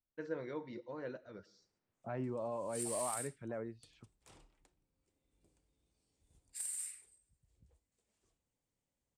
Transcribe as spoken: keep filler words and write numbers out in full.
لازم اجاوب يا اه يا لا بس. ايوه اه ايوه اه عارفها اللعبه دي. شوف.